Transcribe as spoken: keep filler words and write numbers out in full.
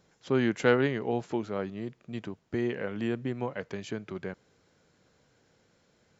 So you traveling with old folks ah, you need need to pay a little bit more attention to them.